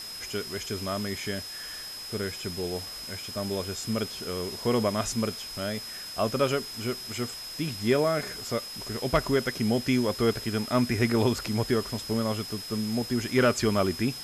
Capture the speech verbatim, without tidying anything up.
ešte, ešte známejšie, ktoré ešte bolo, ešte tam bola, že smrť, choroba na smrť, hej. Ale teda, že, že, že v tých dielách sa akože opakuje taký motív, a to je taký ten anti-hegelovský motív, ako som spomínal, že to ten motív, že iracionality.